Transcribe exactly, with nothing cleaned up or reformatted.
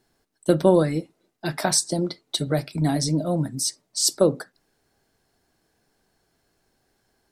The boy, accustomed to recognizing omens, spoke.